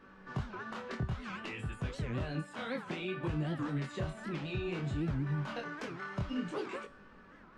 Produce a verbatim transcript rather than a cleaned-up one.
Is this such an answer fate whenever it's just me and you?